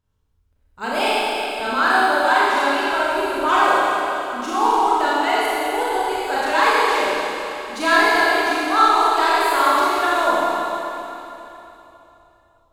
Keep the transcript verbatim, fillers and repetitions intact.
અરે, તમારો મોબાઈલ જમીન પરથી ઉપાડો. જો હું ડમ્બેલ્સ મૂકું તો તે કચડાઈ જશે. જ્યારે તમે જીમમાં હો ત્યારે સાવચેત રહો.